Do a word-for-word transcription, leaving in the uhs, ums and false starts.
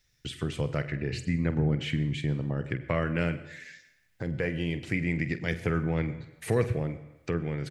First of all, Doctor Dish, the number one shooting machine on the market, bar none. I'm begging and pleading to get my third one, fourth one. Third one is